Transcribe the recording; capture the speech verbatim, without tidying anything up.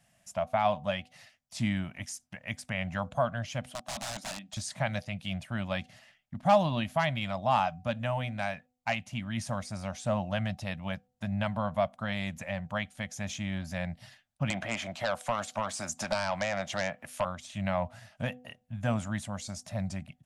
stuff out, like to ex- expand your partnerships with others. Just kind of thinking through, like, you're probably finding a lot, but knowing that I T resources are so limited with the number of upgrades and break fix issues and putting patient care first versus denial management first, you know, those resources tend to